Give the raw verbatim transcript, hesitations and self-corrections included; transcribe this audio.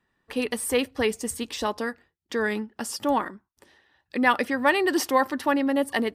Locate a safe place to seek shelter during a storm. Now, if you're running to the store for twenty minutes and it